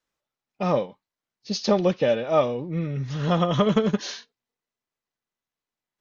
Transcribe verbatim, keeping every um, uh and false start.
Oh, just don't look at it. Oh, mm.